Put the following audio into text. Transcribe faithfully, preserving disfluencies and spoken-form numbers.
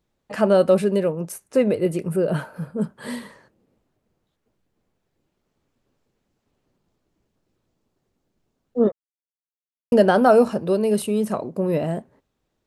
看到的都是那种最美的景色。嗯，那个南岛有很多那个薰衣草公园。